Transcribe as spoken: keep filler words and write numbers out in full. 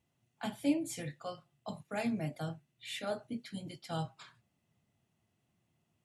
A thin circle of bright metal shot between the top.